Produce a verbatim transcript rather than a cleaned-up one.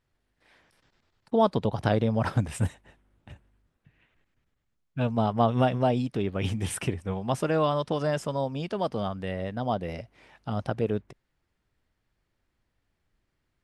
トマトとか大量にもらうんですね。まあまあ、まあ、まあ、まあいいと言えばいいんですけれども、まあそれをあの当然そのミニトマトなんで生であの食べるって